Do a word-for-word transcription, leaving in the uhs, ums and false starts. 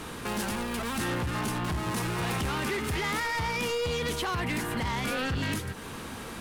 Chartered flight, a chartered flight.